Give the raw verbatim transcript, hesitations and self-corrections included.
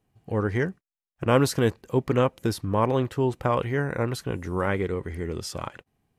order here. And I'm just going to open up this modeling tools palette here, and I'm just going to drag it over here to the side.